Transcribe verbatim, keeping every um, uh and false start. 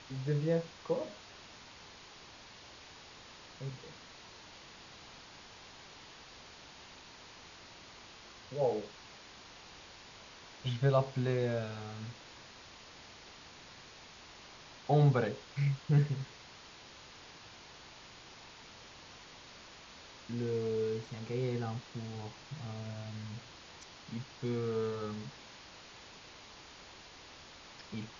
Il devient quoi? Ok. Wow. Je vais l'appeler euh... Ombre. Le... C'est un cahier là pour... Euh... Il peut... Il